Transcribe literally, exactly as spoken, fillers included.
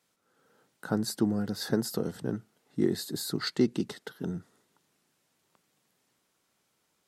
Kannst du mal das Fenster öffnen? Hier ist es so stickig drin.